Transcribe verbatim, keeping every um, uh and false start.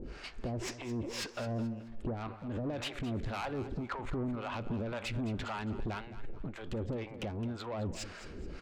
Das ist ähm, ja, ein relativ neutrales Mikrofon oder hat einen relativ neutralen Klang und wird deswegen gerne so als